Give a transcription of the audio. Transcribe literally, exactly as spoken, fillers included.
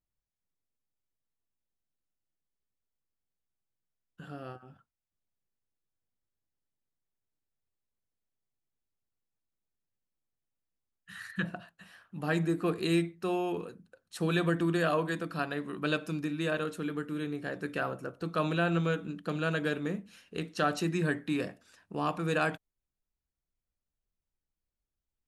हाँ भाई देखो, एक तो छोले भटूरे आओगे तो खाना ही, मतलब तुम दिल्ली आ रहे हो छोले भटूरे नहीं खाए तो क्या मतलब। तो कमला नगर, कमला नगर में एक चाचे दी हट्टी है, वहां पे विराट